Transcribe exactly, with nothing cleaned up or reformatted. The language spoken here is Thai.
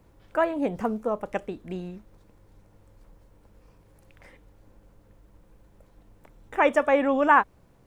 ก็ยังเห็นทำตัวปกติดีใครจะไปรู้ล่ะ